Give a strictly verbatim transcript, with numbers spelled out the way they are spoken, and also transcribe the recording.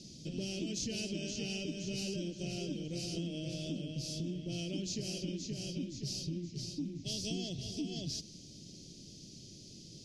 برا شب القمر برا شب آقا